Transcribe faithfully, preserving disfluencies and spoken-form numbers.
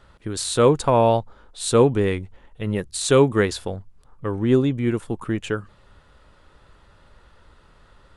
He was so tall, so big, and yet so graceful, a really beautiful creature.